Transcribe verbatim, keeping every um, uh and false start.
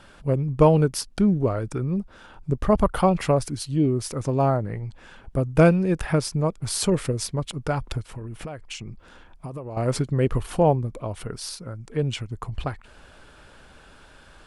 When bonnets do widen, the proper contrast is used as a lining, but then it has not a surface much adapted for reflection. Otherwise it may perform that office and injure the complexion.